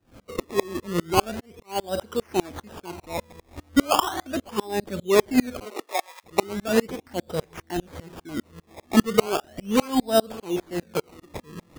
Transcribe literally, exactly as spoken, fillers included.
in a relevant biological sciences subject, we all have the talent of working with ourselves on a variety of projects and assessments, and develop real-world cases for expertise.